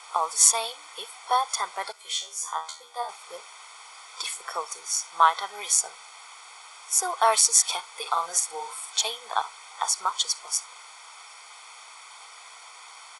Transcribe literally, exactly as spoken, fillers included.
All the same, if bad-tempered officials had been dealt with, difficulties might have arisen. So Ursus kept the honest wolf chained up as much as possible.